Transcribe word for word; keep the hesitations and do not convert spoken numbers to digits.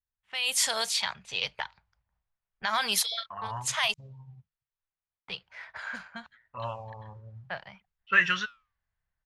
飞车抢劫党。然后你说哦菜顶，哦，对，所以就是